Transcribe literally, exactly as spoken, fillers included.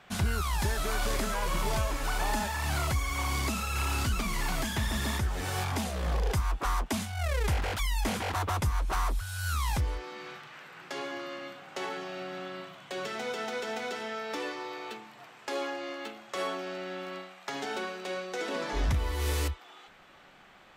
They're, they're taking that as well.